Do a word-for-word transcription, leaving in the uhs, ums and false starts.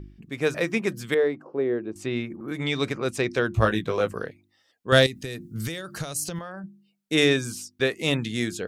Because I think it's very clear to see when you look at, let's say, third-party delivery, right? That their customer is the end user.